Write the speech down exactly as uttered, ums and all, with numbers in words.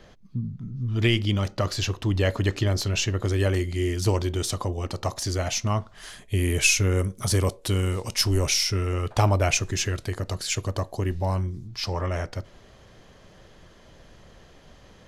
régi nagy taxisok tudják, hogy a kilencvenes évek az egy eléggé zord időszaka volt a taxizásnak, és azért ott, ott súlyos támadások is érték a taxisokat akkoriban, sorra lehetett